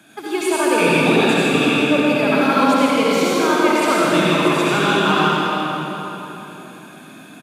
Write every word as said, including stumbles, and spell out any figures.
Radio Sabadell, porque trabajamos de persona a persona.